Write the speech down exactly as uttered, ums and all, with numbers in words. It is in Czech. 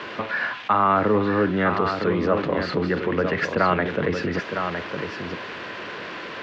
a rozhodně to stojí za to soudě podle těch stránek, které jsem